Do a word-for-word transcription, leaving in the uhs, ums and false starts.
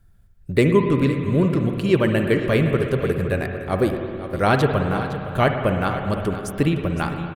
டெங்குட்டுவில் மூன்று முக்கிய வண்ணங்கள் பயன்படுத்தப்படுகின்றன, அவை ராஜபன்னா, காட்பன்னா மற்றும் ஸ்திரீபன்னா.